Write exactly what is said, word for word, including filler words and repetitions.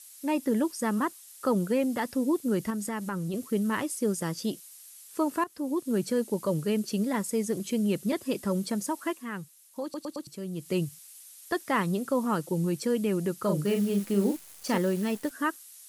Ngay từ lúc ra mắt, cổng game đã thu hút người tham gia bằng những khuyến mãi siêu giá trị. Phương pháp thu hút người chơi của cổng game chính là xây dựng chuyên nghiệp nhất hệ thống chăm sóc khách hàng, hỗ trợ chơi nhiệt tình. Tất cả những câu hỏi của người chơi đều được cổng game nghiên cứu, trả lời ngay tức khắc.